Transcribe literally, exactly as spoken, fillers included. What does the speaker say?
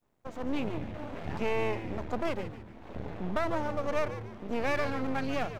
Esos niños que nos cooperen, vamos a lograr llegar a la normalidad.